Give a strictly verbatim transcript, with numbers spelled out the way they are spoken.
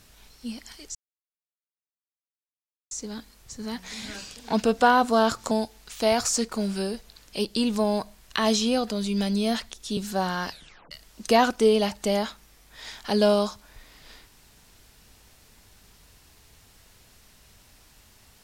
C'est vrai, c'est ça. On ne peut pas avoir qu'on faire ce qu'on veut et ils vont agir dans une manière qui va garder la terre. Alors,